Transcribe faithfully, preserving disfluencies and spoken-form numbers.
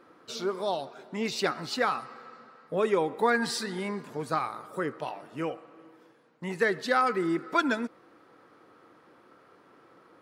时候，你想象我有观世音菩萨会保佑。你在家里不能